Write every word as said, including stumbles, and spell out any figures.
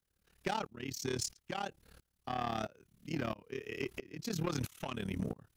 got racist, got, uh, you know, it, it, it just wasn't fun anymore.